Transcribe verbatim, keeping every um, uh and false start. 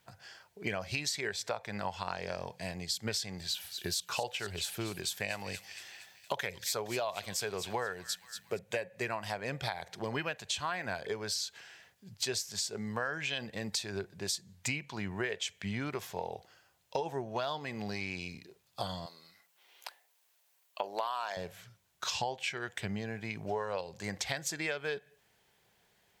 You know, he's here stuck in Ohio, and he's missing his his culture, his food, his family. Okay, so we all I can say those words, but that they don't have impact. When we went to China, it was just this immersion into the, this deeply rich, beautiful, overwhelmingly um, alive culture, community, world. The intensity of it